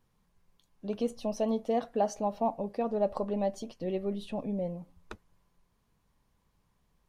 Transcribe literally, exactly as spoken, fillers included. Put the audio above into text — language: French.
Les questions sanitaires placent l'enfant au cœur de la problématique de l'évolution humaine.